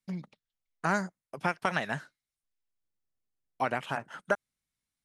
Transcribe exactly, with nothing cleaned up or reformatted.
อืมอ่ะภาคภาคไหนนะอ๋อดักไทาย